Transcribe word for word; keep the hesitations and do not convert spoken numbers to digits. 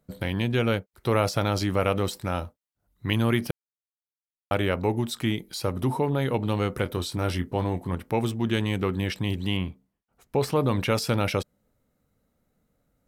nedele, ktorá sa nazýva Radostná. Minorita Mária Bogucky sa v duchovnej obnove preto snaží ponúknuť povzbudenie do dnešných dní. V poslednom čase naša